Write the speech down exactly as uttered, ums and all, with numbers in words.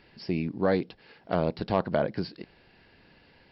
right uh, to talk about it, because